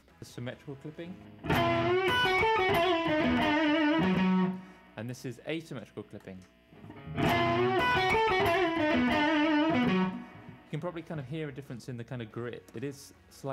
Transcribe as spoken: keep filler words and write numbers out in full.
the symmetrical clipping. And this is asymmetrical clipping. You can probably kind of hear a difference in the kind of grit. It is slightly